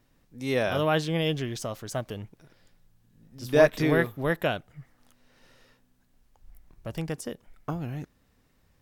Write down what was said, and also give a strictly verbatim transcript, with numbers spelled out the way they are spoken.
Yeah. Otherwise, you're gonna injure yourself or something. Just that work, too. work work up. But I think that's it. All right.